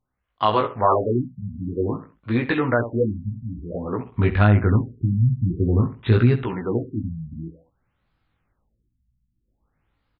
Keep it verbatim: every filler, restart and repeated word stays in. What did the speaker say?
അവർ വളകളും ജീവിതവും വീട്ടിലുണ്ടാക്കിയ വിഭവങ്ങളും മിഠായികളും ചെറിയ തുണികളും